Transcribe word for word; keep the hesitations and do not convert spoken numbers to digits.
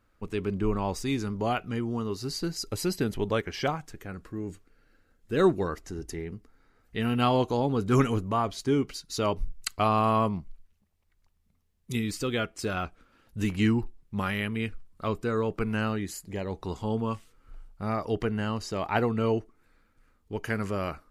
what they've been doing all season, but maybe one of those assist- assistants would like a shot to kind of prove their worth to the team. You know, now Oklahoma's doing it with Bob Stoops. So, um, you still got uh, the U, Miami, out there open now. You got Oklahoma uh, open now. So I don't know what kind of a